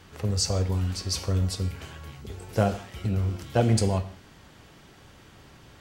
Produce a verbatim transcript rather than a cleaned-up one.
from the sidelines as friends, and that, you know, that means a lot.